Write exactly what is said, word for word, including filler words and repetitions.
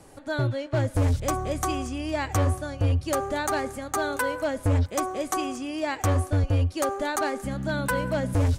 Sentando em você, esse dia eu sonhei que eu tava sentando em você. Esse dia eu sonhei que eu tava sentando em você.